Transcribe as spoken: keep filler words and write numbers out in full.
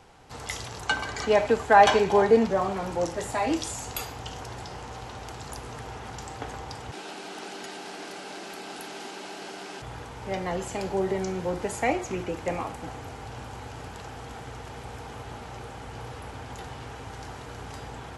You have to fry till golden brown on both the sides. They are nice and golden on both the sides. We'll take them out now.